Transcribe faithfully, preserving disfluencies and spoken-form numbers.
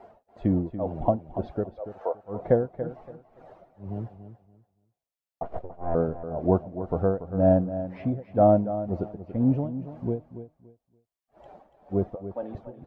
to help punch the script for her character. Mm-hmm. For uh, work, work for her, and then she had done, was it The Changeling with with with Clint Eastwood?